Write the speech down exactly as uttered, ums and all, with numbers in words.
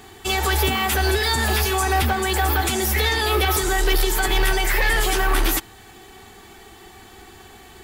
She fucking on the crew.